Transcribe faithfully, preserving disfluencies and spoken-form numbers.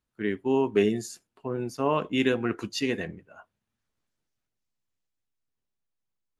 그리고 메인 스폰서 이름을 붙이게 됩니다.